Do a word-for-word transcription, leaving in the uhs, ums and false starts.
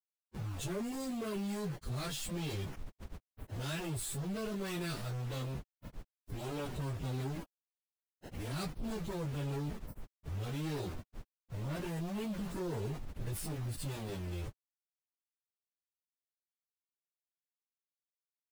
జమ్మూ మరియు కాశ్మీర్ దాని సుందరమైన అందం, పూల తోటలు, యాప్ల తోటలు మరియు మరెన్నింటితో ప్రసిద్ధి చెందింది.